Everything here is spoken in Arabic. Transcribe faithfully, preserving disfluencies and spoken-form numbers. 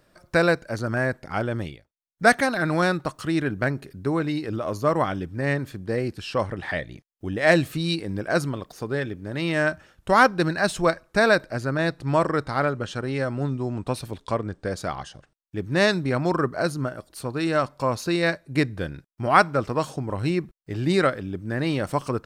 ثلاث أزمات عالمية. ده كان عنوان تقرير البنك الدولي اللي أصدره عن لبنان في بداية الشهر الحالي، واللي قال فيه إن الأزمة الاقتصادية اللبنانية تعد من أسوأ ثلاث أزمات مرت على البشرية منذ منتصف القرن التاسع عشر. لبنان بيمر بأزمة اقتصادية قاسية جدا، معدل تضخم رهيب، الليرة اللبنانية فقدت